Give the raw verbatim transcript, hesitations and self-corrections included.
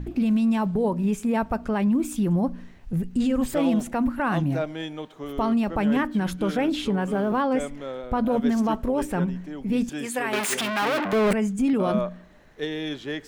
для меня Бог, если я поклонюсь Ему в Иерусалимском храме? Вполне понятно, что женщина задавалась подобным вопросом, ведь израильский народ был разделен.